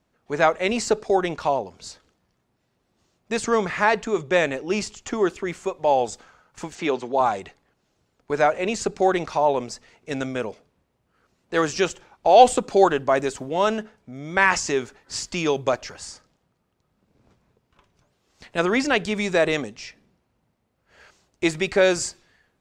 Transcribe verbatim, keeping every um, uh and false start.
without any supporting columns. This room had to have been at least two or three footballs, foot fields wide, without any supporting columns in the middle. There was just all supported by this one massive steel buttress. Now, the reason I give you that image is because